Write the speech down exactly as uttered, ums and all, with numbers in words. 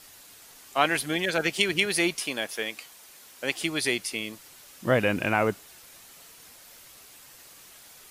Andres Munoz, I think he he was eighteen, I think. I think he was eighteen. Right, and, and I would